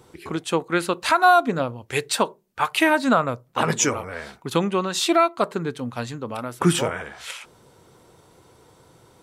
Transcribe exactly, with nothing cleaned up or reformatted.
그렇죠. 그래서 탄압이나 뭐 배척, 박해하진 않았다. 안 했죠. 네. 그리고 정조는 실학 같은 데 좀 관심도 많았었고. 그렇죠. 네.